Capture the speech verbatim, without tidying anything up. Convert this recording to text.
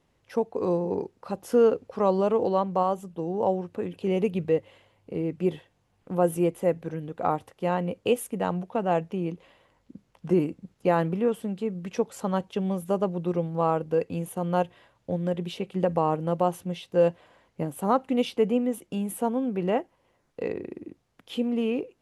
çok e, katı kuralları olan bazı Doğu Avrupa ülkeleri gibi e, bir vaziyete büründük artık. Yani eskiden bu kadar değil. De, yani biliyorsun ki birçok sanatçımızda da bu durum vardı. İnsanlar onları bir şekilde bağrına basmıştı. Yani sanat güneşi dediğimiz insanın bile e, kimliği